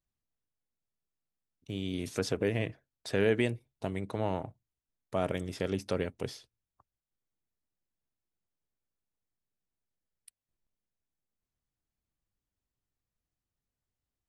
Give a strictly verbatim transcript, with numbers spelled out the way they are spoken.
Y pues se ve, se ve bien, también como para reiniciar la historia, pues.